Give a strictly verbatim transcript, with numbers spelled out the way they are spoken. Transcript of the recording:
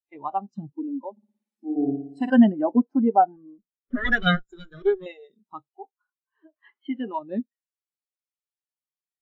와장창 보는 거. 뭐 최근에는 여고투리반 겨울에 나왔지만 여름에 봤고 시즌 원을